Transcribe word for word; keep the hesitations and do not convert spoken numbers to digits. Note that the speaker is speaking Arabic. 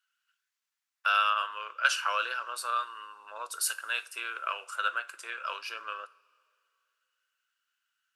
آآ ما بيبقاش حواليها مثلًا مناطق سكنية كتير أو خدمات كتير أو gym مثلًا.